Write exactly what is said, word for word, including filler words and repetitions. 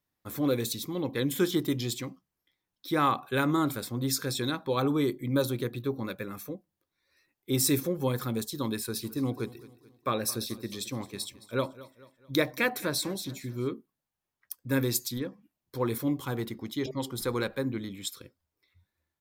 un fonds d'investissement, donc à une société de gestion qui a la main de façon discrétionnaire pour allouer une masse de capitaux qu'on appelle un fonds. Et ces fonds vont être investis dans des sociétés non cotées par la société de gestion en question. Alors, il y a quatre façons, si tu veux, d'investir pour les fonds de private equity, et je pense que ça vaut la peine de l'illustrer.